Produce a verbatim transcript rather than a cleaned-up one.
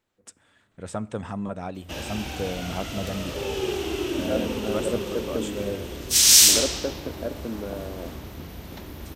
رسمت محمد علي، رسمت مهاتما جاندي. لا، آه، كنت انا برسم جربت خطة ال... ال... جربت ارسم ارسم